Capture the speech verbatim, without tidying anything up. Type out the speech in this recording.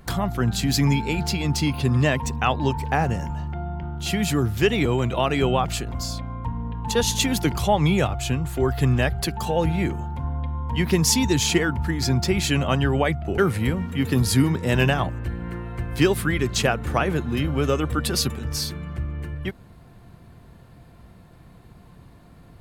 conference using the A T and T Connect Outlook add-in. Choose your video and audio options. Just choose the Call Me option for Connect to call you. You can see the shared presentation on your whiteboard. In view, you can zoom in and out. Feel free to chat privately with other participants.